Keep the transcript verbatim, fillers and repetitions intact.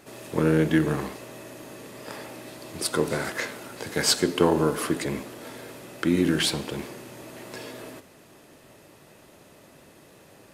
What did I do wrong? Let's go back. I think I skipped over a freaking bead or something.